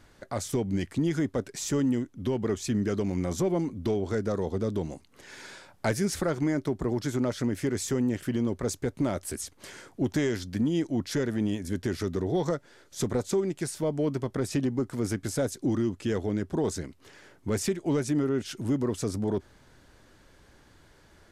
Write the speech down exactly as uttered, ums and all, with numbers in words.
асобнай кнігай пад сёння добра ўсім вядомым назовам «Доўгая дарога дадому». Адзін з фрагментаў прагучыць у нашым эфіры сёння хвілінаў праз пятнаццаць. У тыя ж дні, у чэрвені дзве тысячы другога, супрацоўнікі «Свабоды» папрасілі Быкова запісаць урыўкі ягонай прозы. Васіль Уладзімірович выбраў са збору